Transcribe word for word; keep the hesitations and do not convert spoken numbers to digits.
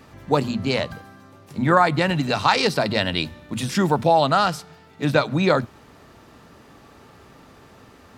what he did. And your identity, the highest identity, which is true for Paul and us, is that we are